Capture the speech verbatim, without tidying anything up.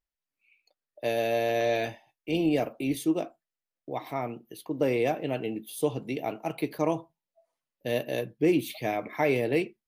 in yar ii suga waxaan isku dayayaa inaan idin tuso haddii aan arki karo pageka maxaa yeelay